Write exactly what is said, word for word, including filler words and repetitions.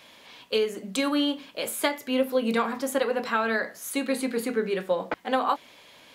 is dewy, it sets beautifully, you don't have to set it with a powder, super, super, super beautiful. And I'll